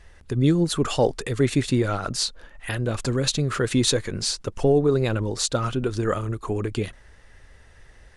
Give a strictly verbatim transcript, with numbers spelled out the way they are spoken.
The mules would halt every fifty yards, and after resting for a few seconds, the poor willing animals started of their own accord again.